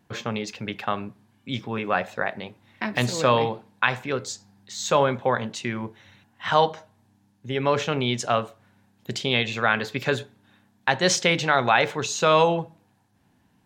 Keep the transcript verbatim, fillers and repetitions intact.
emotional needs can become equally life-threatening. Absolutely. And so I feel it's so important to help the emotional needs of the teenagers around us, because at this stage in our life, we're so